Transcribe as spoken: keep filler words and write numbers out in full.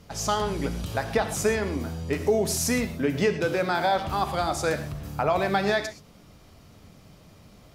la sangle, la carte SIM et aussi le guide de démarrage en français. Alors les maniaques,